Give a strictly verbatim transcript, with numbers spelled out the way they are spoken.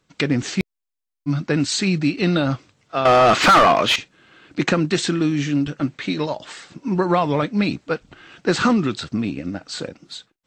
get enthused, then see the inner uh, Farage become disillusioned and peel off, rather like me. But there's hundreds of me in that sense.